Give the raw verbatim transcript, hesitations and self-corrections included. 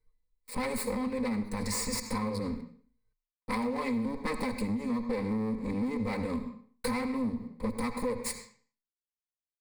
five hundred thirty-six thousand. Àwọn ìlú pàtàkì mìíràn pẹ̀lú ìlú Ìbàdàn, Kánò, Port Harcourt.